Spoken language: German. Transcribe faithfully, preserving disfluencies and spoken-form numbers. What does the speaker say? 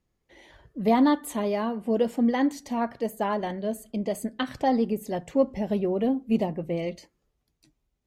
Werner Zeyer wurde vom Landtag des Saarlandes in dessen achter Legislaturperiode wiedergewählt.